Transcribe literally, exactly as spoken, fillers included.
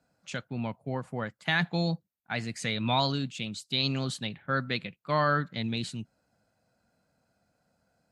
Chukwuma Okorafor for a tackle, Isaac Seumalo, James Daniels, Nate Herbig at guard, and Mason